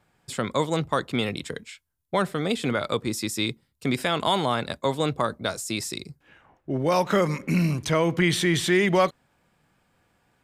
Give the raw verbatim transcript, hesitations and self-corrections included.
It's from Overland Park Community Church. More information about O P C C can be found online at overland park dot c c. Welcome to O P C C. Welcome.